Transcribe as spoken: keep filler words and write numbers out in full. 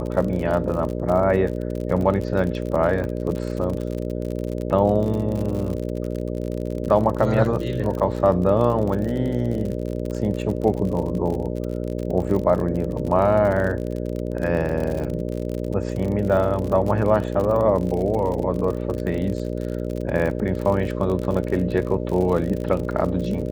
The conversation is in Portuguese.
uma caminhada na praia. Eu moro em cidade de praia, sou de Santos. Então, dar uma caminhada Maravilha. no calçadão ali, sentir um pouco do, do ouvir o barulhinho do mar, é, assim, me dá, dá uma relaxada boa. Eu adoro fazer isso, é, principalmente quando eu tô naquele dia que eu tô ali trancado o dia